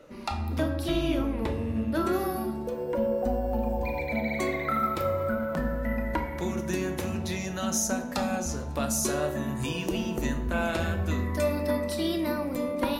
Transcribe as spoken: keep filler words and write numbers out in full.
do que o mundo. Por dentro de nossa casa passava um rio inventado. Tudo que não inventa